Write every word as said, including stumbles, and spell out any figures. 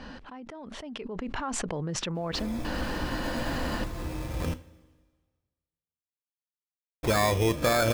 I don't think it will be possible, Mister Morton. क्या होता है?